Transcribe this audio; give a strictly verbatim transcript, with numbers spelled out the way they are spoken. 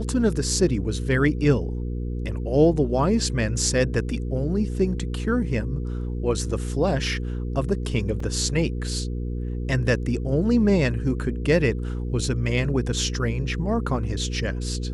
Sultan of the city was very ill, and all the wise men said that the only thing to cure him was the flesh of the king of the snakes, and that the only man who could get it was a man with a strange mark on his chest.